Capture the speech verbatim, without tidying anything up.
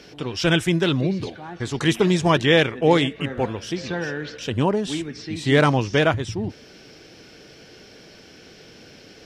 en el fin del mundo. Jesucristo el mismo ayer, hoy y por los siglos. Señores, quisiéramos ver a Jesús.